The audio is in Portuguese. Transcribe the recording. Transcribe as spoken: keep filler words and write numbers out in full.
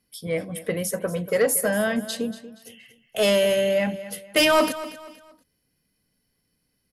que é uma experiência também interessante. É, tem outro